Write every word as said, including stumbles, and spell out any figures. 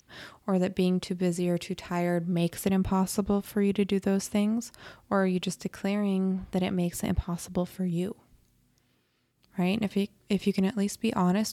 or that being too busy or too tired makes it impossible for you to do those things? Or are you just declaring that it makes it impossible for you? Right? And if you, if you can at least be honest